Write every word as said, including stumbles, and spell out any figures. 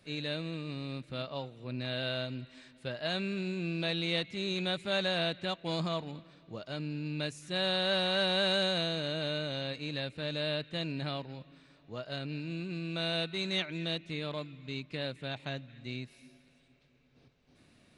فأغنى فأما اليتيم فلا تقهر وأما السائل فلا تنهر وأما بنعمة ربك فحدث.